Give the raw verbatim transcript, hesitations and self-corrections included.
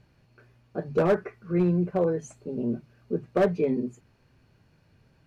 A dark green color scheme with budgeons